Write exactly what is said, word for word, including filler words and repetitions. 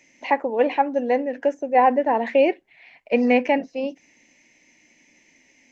باضحك وباقول الحمد لله إن القصة دي عدِّت على خير، إن كان في